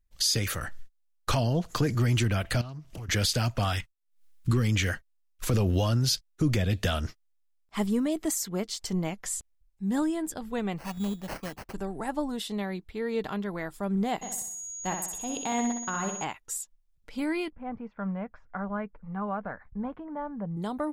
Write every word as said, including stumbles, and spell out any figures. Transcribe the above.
safer. Call, click Grainger dot com, or just stop by. Grainger, for the ones who get it done. Have you made the switch to Knix? Millions of women have made the flip to the revolutionary period underwear from Knix. That's K N I X. Period panties from Knix are like no other, making them the number